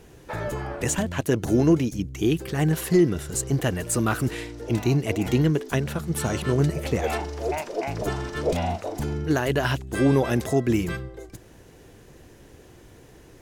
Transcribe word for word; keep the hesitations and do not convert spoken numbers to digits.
Deshalb hatte Bruno die Idee, kleine Filme fürs Internet zu machen, in denen er die Dinge mit einfachen Zeichnungen erklärt. Leider hat Bruno ein Problem.